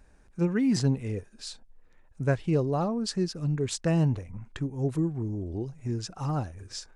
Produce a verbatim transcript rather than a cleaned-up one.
The reason is that he allows his understanding to overrule his eyes.